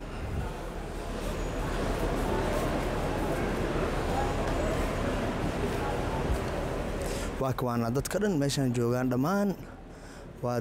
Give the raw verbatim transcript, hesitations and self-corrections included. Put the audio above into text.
waa kuwana dadka dhan meeshan joogan dhamaan